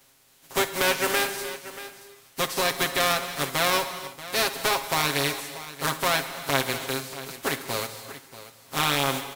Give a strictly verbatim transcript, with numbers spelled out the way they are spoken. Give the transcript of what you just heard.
Quick measurement. Looks like we've got about, yeah, it's about five eighths, or five, five inches. It's pretty close. Um,